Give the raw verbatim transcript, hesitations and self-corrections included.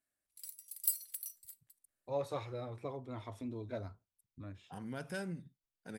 اه صح، ده انا بتلخبط بين الحرفين دول، جدع. ماشي. عامة، انا